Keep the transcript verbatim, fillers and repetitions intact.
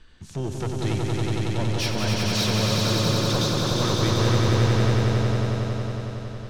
four fifty on the train, so I'll be there.